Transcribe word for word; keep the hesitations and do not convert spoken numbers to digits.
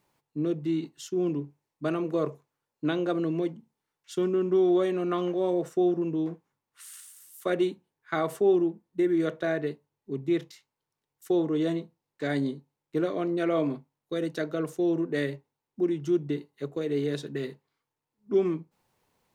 noddi suundu banam gorko nangam no moƴƴi. Suundu ndu wayno nangowo fowru ndu fadi ha fowru deɓi yottade o dirti. Fowru yani gañi gila on nyalawma koyɗe caggal fowru ɗe ɓuri judde e koyɗe yeeso ɗe. Ɗum